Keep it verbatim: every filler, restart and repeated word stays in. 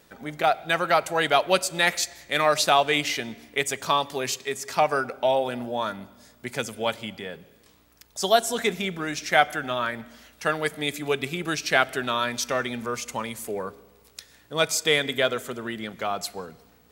We've got never got to worry about what's next in our salvation. It's accomplished. It's covered all in one because of what he did. So let's look at Hebrews chapter nine. Turn with me, if you would, to Hebrews chapter nine, starting in verse twenty-four. And let's stand together for the reading of God's word.